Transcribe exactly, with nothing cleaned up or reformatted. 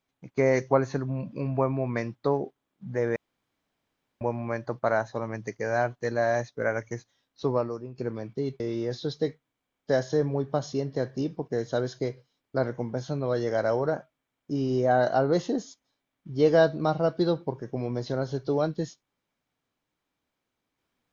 que, ¿cuál es el, un buen momento de ver, un buen momento para solamente quedártela, esperar a que su valor incremente y, y eso este, te hace muy paciente a ti porque sabes que la recompensa no va a llegar ahora y a, a veces llega más rápido porque como mencionaste tú antes,